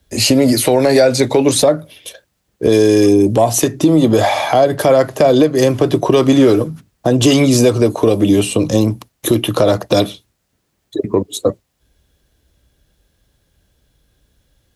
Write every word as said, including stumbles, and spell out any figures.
Şimdi soruna gelecek olursak, e, bahsettiğim gibi her karakterle bir empati kurabiliyorum. Hani Cengiz'le de kurabiliyorsun, en kötü karakter olursak.